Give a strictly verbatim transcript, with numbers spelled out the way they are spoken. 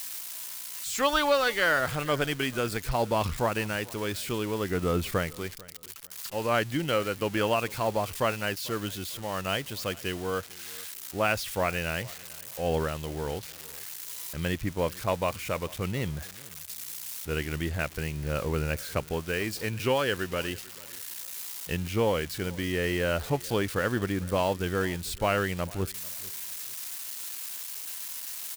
Struly Williger. I don't know if anybody does a Kalbach Friday night the way Struly Williger does, frankly. Although I do know that there'll be a lot of Kalbach Friday night services tomorrow night, just like they were last Friday night, all around the world. And many people have Kalbach Shabbatonim that are going to be happening uh, over the next couple of days. Enjoy, everybody. Enjoy. It's going to be, a uh, hopefully for everybody involved, a very inspiring and uplifting